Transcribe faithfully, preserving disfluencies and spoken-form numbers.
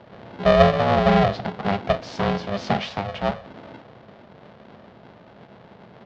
Research Center.